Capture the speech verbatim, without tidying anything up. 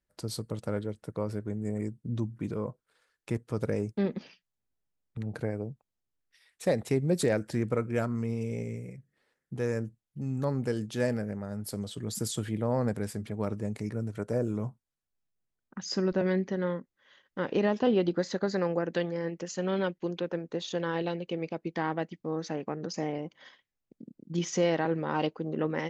so sopportare certe cose, quindi dubito che potrei, Mm. non credo. Senti, e invece altri programmi del- non del genere, ma insomma sullo stesso filone, per esempio guardi anche Il Grande Fratello? Assolutamente no. No, in realtà io di queste cose non guardo niente, se non appunto Temptation Island che mi capitava, tipo, sai, quando sei di sera al mare, quindi lo metti.